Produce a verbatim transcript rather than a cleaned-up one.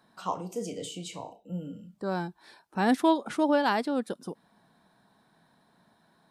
考虑自己的需求。嗯，对，反正说说回来就是怎么